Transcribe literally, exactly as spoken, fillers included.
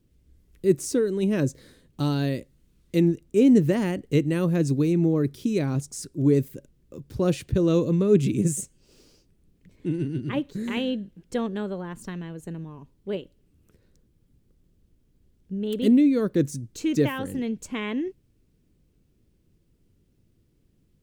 It certainly has. Uh, and in that, it now has way more kiosks with plush pillow emojis. I, I don't know the last time I was in a mall. Wait. Maybe in New York, it's twenty ten. Different.